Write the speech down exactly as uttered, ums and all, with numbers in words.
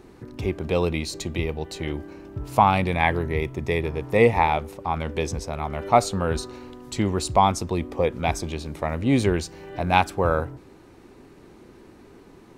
capabilities to be able to find and aggregate the data that they have on their business and on their customers to responsibly put messages in front of users. And that's where